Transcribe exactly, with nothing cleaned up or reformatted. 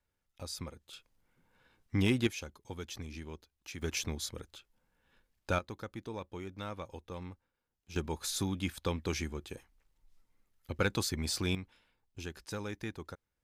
a smrť. Nejde však o večný život či večnú smrť. Táto kapitola pojednáva o tom, že Boh súdi v tomto živote. A preto si myslím, že k celej tejto kapitole